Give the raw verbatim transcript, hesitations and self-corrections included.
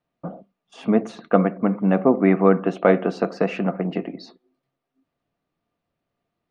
Smith's commitment never wavered despite a succession of injuries.